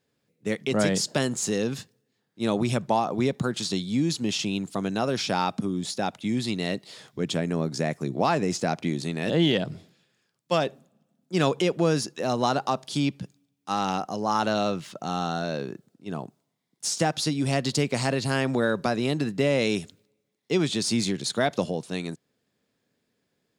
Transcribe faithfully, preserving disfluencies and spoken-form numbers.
There, it's right. expensive. You know, we have bought, we have purchased a used machine from another shop who stopped using it, which I know exactly why they stopped using it. Uh, yeah. But, you know, it was a lot of upkeep, uh, a lot of, uh, you know, steps that you had to take ahead of time where by the end of the day, it was just easier to scrap the whole thing. And